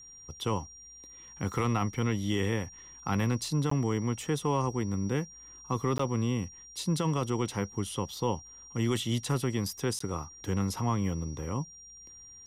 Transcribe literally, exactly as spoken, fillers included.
죠. 그런 남편을 이해해 아내는 친정 모임을 최소화하고 있는데 아, 그러다 보니 친정 가족을 잘 볼 수 없어 이것이 이 차적인 스트레스가 되는 상황이었는데요.